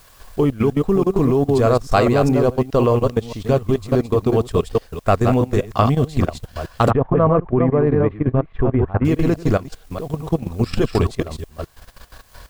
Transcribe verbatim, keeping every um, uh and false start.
ওই লক্ষ লক্ষ লোক যারা তাইওয়ান নিরাপত্তা লঙ্ঘনের শিকার হয়েছিলেন গত বছর, তাদের মধ্যে আমিও ছিলাম। আর যখন আমার পরিবারের বেশিরভাগ ছবি হারিয়ে ফেলেছিলাম, তখন খুব মুষড়ে পড়েছিলাম।